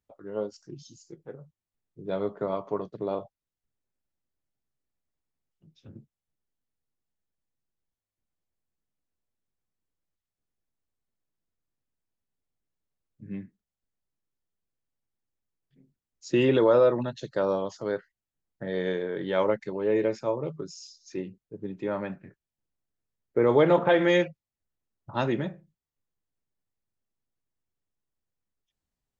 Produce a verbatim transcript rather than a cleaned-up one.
la primera vez que dijiste, pero ya veo que va por otro lado. Sí. Ujú. Sí, le voy a dar una checada, vas a ver. Eh, y ahora que voy a ir a esa obra, pues sí, definitivamente. Pero bueno, Jaime, ah, dime.